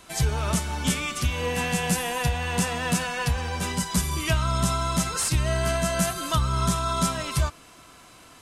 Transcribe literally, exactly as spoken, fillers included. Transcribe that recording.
这一天，让血埋葬。